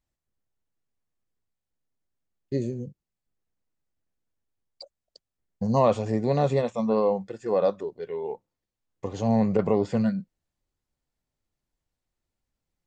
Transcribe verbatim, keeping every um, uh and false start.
Sí, sí, sí. No, las aceitunas siguen estando a un precio barato, pero porque son de producción en...